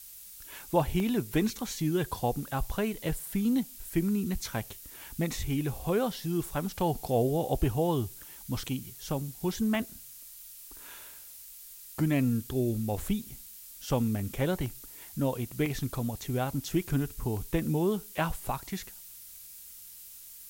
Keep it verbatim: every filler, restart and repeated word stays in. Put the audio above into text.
hvor hele venstre side af kroppen er præget af fine, feminine træk, mens hele højre side fremstår grovere og behåret, måske som hos en mand. Gynandromorfi, som man kalder det, når et væsen kommer til verden tvekønnet på den måde, er faktisk